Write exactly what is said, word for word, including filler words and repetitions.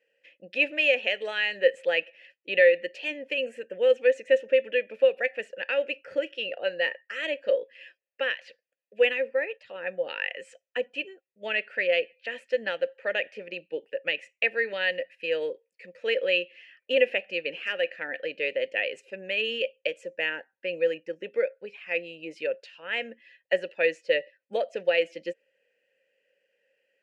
Give me a headline that's like, you know, the ten things that the world's most successful people do before breakfast, and I will be clicking on that article. But when I wrote Timewise, I didn't want to create just another productivity book that makes everyone feel completely ineffective in how they currently do their days. For me, it's about being really deliberate with how you use your time, as opposed to lots of ways to just